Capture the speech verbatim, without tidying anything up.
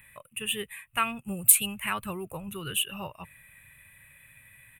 就是当母亲她要投入工作的时候，